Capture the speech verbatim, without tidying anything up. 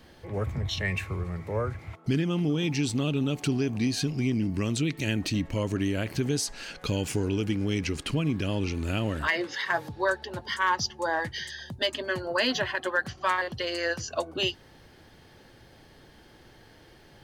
Work in exchange for room and board. Minimum wage is not enough to live decently in New Brunswick. Anti-poverty activists call for a living wage of twenty dollars an hour. I have worked in the past where making minimum wage, I had to work five days a week.